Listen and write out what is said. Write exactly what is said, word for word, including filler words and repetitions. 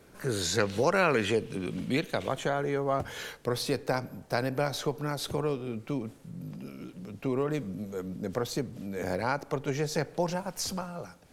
Zvoral, že Mírka Mačáliová prostě ta, ta nebyla schopná skoro tu, tu roli prostě hrát, protože se pořád smála.